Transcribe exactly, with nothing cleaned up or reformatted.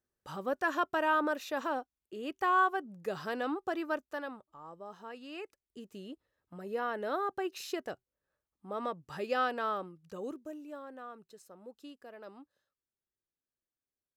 भवतः परामर्शः एतावत् गहनं परिवर्तनम् आवाहयेत् इति मया न अपैक्ष्यत। मम भयानां, दौर्बल्यानां च सम्मुखीकरणं